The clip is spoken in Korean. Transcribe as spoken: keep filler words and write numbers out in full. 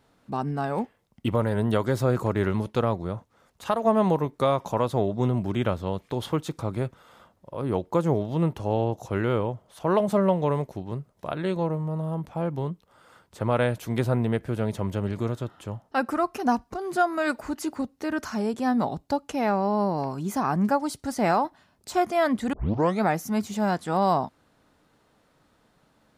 맞나요? 이번에는 역에서의 거리를 묻더라고요. 차로 가면 모를까 걸어서 오 분은 무리라서 또 솔직하게 어, 역까지 오 분은 더 걸려요. 설렁설렁 걸으면 구 분, 빨리 걸으면 한 팔 분. 제 말에 중개사님의 표정이 점점 일그러졌죠. 아, 그렇게 나쁜 점을 굳이 곧대로 다 얘기하면 어떡해요. 이사 안 가고 싶으세요? 최대한 두렵게 말씀해 주셔야죠.